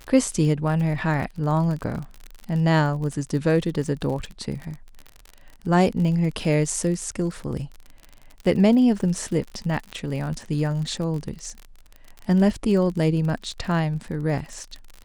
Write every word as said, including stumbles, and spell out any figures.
Christy had won her heart long ago, and now was as devoted as a daughter to her, lightening her cares so skilfully that many of them slipped naturally onto the young shoulders, and left the old lady much time for rest,